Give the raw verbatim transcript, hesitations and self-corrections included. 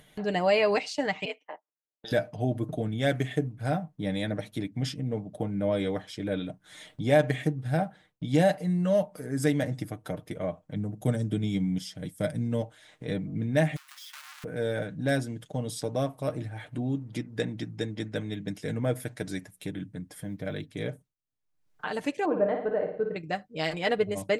عنده نوايا وحشة ناحيتها. لا، هو بكون يا بحبها، يعني أنا بحكي لك مش إنه بكون نوايا وحشة، لا لا لا، يا بحبها يا إنه زي ما أنت فكرتي آه إنه بكون عنده نية مش هاي، فإنه آه، من ناحية آه لازم تكون الصداقة إلها حدود جدا جدا جدا من البنت، لأنه ما بفكر زي تفكير البنت. فهمت علي كيف؟ على فكرة والبنات بدأت تدرك ده، يعني أنا بالنسبة آه.